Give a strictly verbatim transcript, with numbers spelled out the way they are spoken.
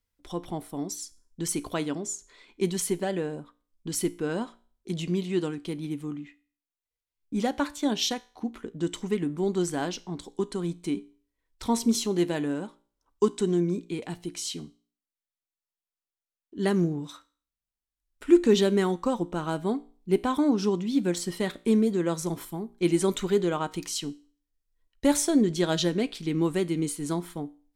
propre enfance, de ses croyances et de ses valeurs, de ses peurs et du milieu dans lequel il évolue. Il appartient à chaque couple de trouver le bon dosage entre autorité, transmission des valeurs, autonomie et affection. L'amour. Plus que jamais encore auparavant, les parents aujourd'hui veulent se faire aimer de leurs enfants et les entourer de leur affection. Personne ne dira jamais qu'il est mauvais d'aimer ses enfants,